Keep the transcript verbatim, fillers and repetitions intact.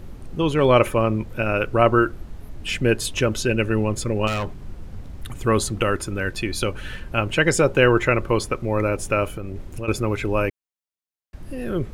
those are a lot of fun. Uh, Robert Schmitz jumps in every once in a while, throws some darts in there too. So um, check us out there. We're trying to post that more of that stuff, and let us know what you like. Yeah,